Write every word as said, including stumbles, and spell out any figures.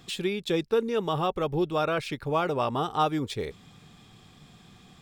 શ્રી ચૈતન્ય મહાપ્રભુ દ્વારા શીખવાડવામાં આવ્યું છે.